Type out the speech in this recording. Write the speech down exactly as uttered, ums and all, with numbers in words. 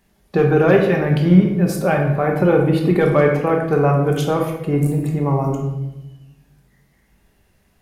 Der Bereich Energie ist ein weiterer wichtiger Beitrag der Landwirtschaft gegen den Klimawandel.